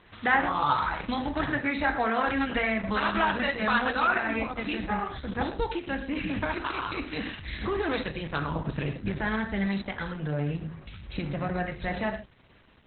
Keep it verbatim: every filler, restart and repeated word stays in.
Dai, un poco se cresce a colori donde hablas español un poquito así. Cum se numește ființa nouă cu trei? Ființa noastră se numește Amândoi și este vorba despre acea